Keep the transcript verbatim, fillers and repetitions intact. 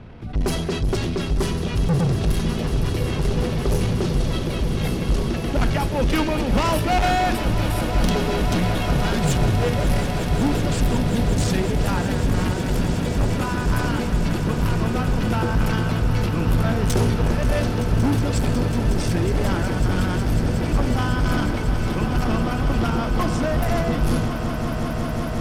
Daqui a pouquinho, mano, Walter!